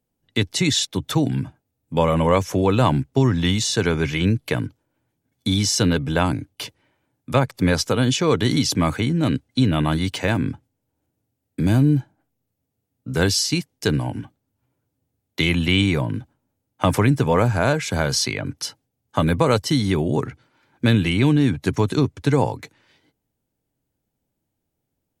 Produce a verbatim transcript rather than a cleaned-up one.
är tyst och tom. Bara några få lampor lyser över rinken. Isen är blank. Vaktmästaren körde ismaskinen innan han gick hem. Men där sitter någon. Det är Leon. Han får inte vara här så här sent. Han är bara tio år, men Leon är ute på ett uppdrag.